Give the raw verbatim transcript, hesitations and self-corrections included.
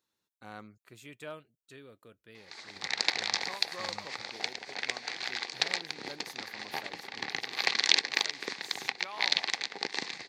Um, because you don't do a good beard. Do you? I can't grow a proper beard, but my the hair isn't dense enough on my face. My face is scarred.